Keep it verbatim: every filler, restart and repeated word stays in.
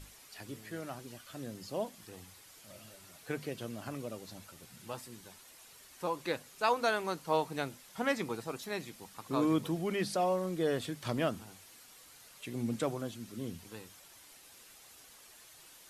자기 음. 표현을 하기 시작하면서 네. 어, 그렇게 저는 하는 거라고 생각하거든요. 맞습니다. 더 이렇게 싸운다는 건 더 그냥 편해진 거죠. 서로 친해지고 가까워지고. 그 두 분이 싸우는 게 싫다면 네. 지금 문자 보내신 분이 네.